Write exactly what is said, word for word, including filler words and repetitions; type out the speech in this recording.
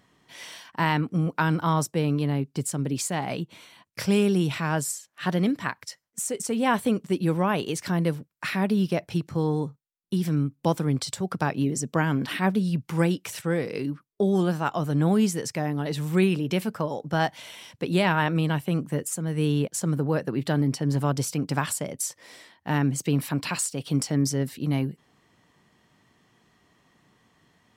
Um, and ours being, you know, did somebody say, clearly has had an impact. So, so yeah, I think that you're right. It's kind of, how do you get people even bothering to talk about you as a brand? How do you break through all of that other noise that's going on? It's really difficult. But but yeah, I mean, I think that some of the some of the work that we've done in terms of our distinctive assets um, has been fantastic in terms of, you know,